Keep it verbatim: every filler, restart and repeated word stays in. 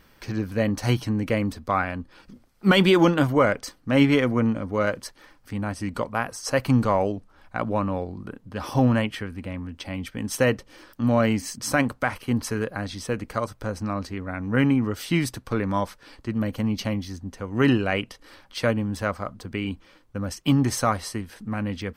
could have then taken the game to Bayern. Maybe it wouldn't have worked. Maybe it wouldn't have worked if United got that second goal at one all. The whole nature of the game would change. But instead, Moyes sank back into, the, as you said, the cult of personality around Rooney, refused to pull him off, didn't make any changes until really late, showed himself up to be the most indecisive manager